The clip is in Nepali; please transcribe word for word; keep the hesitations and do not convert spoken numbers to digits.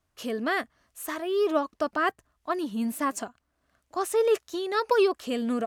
खेलमा साह्रै रक्तपात अनि हिंसा छ। कसैले किन पो यो खेल्नु र?